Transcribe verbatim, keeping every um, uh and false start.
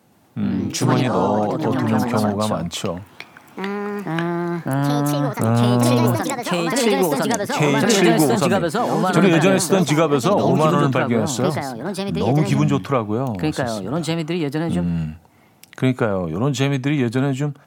음, 주머니에 넣어두는 경우가 많죠. 케이 칠구오삼 지갑에서 저는 예전에 쓰던 지갑에서 오만 원을 발견했어요. 너무 기분 좋더라고요. 그러니까요. 이런 재미들이 예전에 좀 음, 그러니까요. 이런 재미들이 예전에 좀